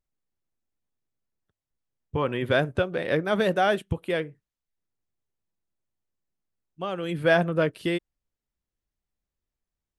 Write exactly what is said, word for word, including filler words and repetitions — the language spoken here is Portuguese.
Pô, no inverno também. É, na verdade, porque, mano, o inverno daqui